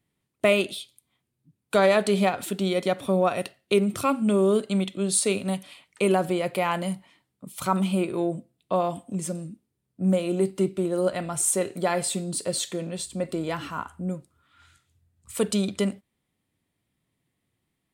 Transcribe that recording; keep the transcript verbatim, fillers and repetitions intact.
bag, gør jeg det her, fordi at jeg prøver at ændre noget i mit udseende, eller vil jeg gerne fremhæve og ligesom male det billede af mig selv, jeg synes er skønnest med det, jeg har nu. Fordi den